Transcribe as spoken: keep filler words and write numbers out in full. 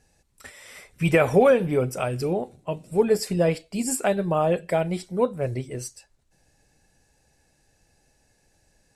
Wiederholen wir uns also, obwohl es vielleicht dieses eine Mal gar nicht notwendig ist.